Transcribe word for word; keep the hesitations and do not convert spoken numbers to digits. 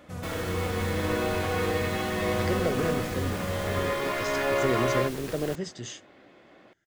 لكن لو جينا نتكلم كاستحداثية مثلا انت ما نافستش